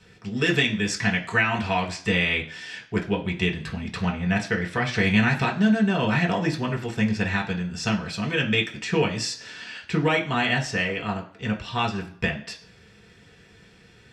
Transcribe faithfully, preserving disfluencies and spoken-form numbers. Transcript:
living this kind of Groundhog's Day with what we did in twenty twenty, and that's very frustrating. And I thought, no, no, no, I had all these wonderful things that happened in the summer, so I'm going to make the choice to write my essay on a, in a positive bent.